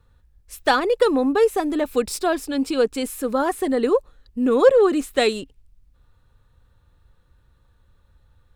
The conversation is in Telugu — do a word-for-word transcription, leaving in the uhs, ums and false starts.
స్థానిక ముంబై సందుల ఫుడ్ స్టాల్ల్స్ నుంచి వచ్చే సువాసనలు నోరు ఊరిస్తాయి.